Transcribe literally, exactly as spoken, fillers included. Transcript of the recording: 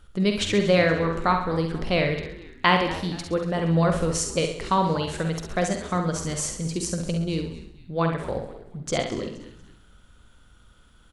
The mixture there were properly prepared. Added heat would metamorphose it calmly from its present harmlessness into something new, wonderful, deadly.